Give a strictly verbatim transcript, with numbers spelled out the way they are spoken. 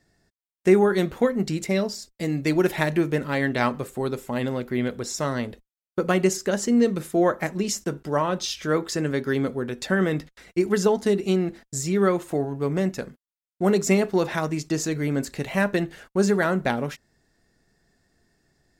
They were important details, and they would have had to have been ironed out before the final agreement was signed. But by discussing them before at least the broad strokes in an agreement were determined, it resulted in zero forward momentum. One example of how these disagreements could happen was around battleships.